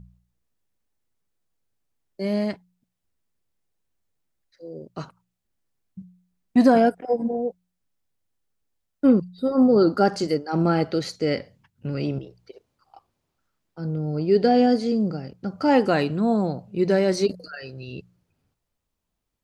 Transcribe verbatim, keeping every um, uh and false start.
ね。そう。あ、ユダヤ教も、うん、それはもうガチで名前としての意味っていう。あの、ユダヤ人街、海外のユダヤ人街に